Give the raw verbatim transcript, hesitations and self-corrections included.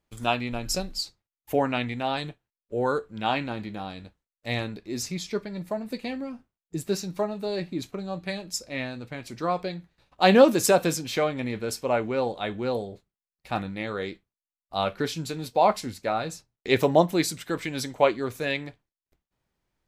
ninety-nine cents, four ninety-nine, or nine ninety-nine. And is he stripping in front of the camera? Is this in front of the... He's putting on pants and the pants are dropping? I know that Seth isn't showing any of this, but I will, I will kind of narrate. Uh, Christian's in his boxers, guys. If a monthly subscription isn't quite your thing,